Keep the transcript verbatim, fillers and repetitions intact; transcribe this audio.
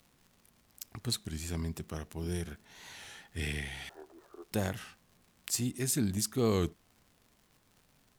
pues precisamente para poder eh, disfrutar. Sí, es el disco